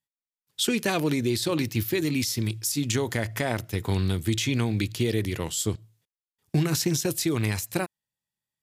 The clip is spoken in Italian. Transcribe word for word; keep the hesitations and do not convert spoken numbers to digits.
Sui tavoli dei soliti fedelissimi si gioca a carte con vicino un bicchiere di rosso. Una sensazione astratta